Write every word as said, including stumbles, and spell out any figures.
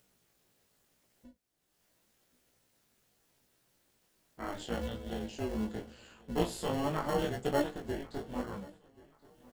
عشان الشغل وكده. بص، هو انا هحاول اكتبها لك قد ايه بتتمرن.